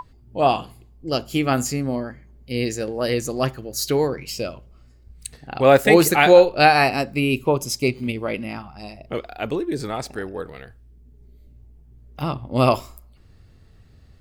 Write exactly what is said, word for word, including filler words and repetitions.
Well, look, Kevon Seymour is a is a likable story. So, uh, well, I think what was the I, quote? Uh, the quote's escaping me right now. Uh, I believe he's an Osprey Award winner. Oh well.